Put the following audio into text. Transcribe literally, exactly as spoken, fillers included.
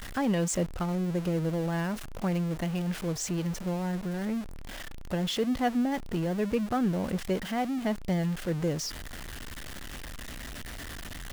"I know," said Polly with a gay little laugh, pointing with a handful of seed into the library. "But I shouldn't have met the other big bundle if it hadn't have been for this."